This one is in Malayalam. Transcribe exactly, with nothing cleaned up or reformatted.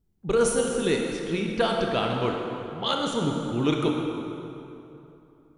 ബ്രസൽസിലെ സ്ട്രീറ്റ് ആർട്ട് കാണുമ്പോൾ മനസ്സൊന്ന് കുളിർക്കും.